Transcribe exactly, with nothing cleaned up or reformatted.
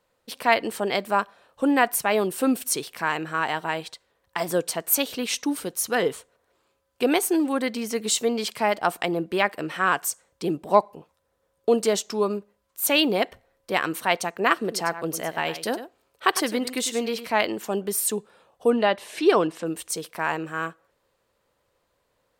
Geschwindigkeiten von etwa hundertzweiundfünfzig Kilometer pro Stunde erreicht, also tatsächlich Stufe zwölf. Gemessen wurde diese Geschwindigkeit auf einem Berg im Harz, dem Brocken. Und der Sturm Zeynep, der am Freitagnachmittag uns erreichte, hatte Windgeschwindigkeiten von bis zu hundertvierundfünfzig Kilometer pro Stunde.